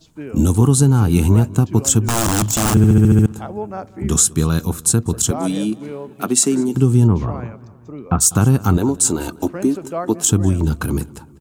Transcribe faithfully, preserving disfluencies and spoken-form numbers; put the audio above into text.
Novorozená jehňata potřebují dospělé ovce potřebují, aby se jim někdo věnoval. A staré a nemocné opět potřebují nakrmit.